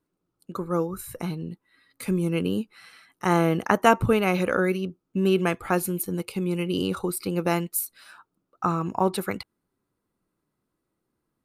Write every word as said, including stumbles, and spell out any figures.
growth and community. And at that point, I had already made my presence in the community, hosting events, um, all different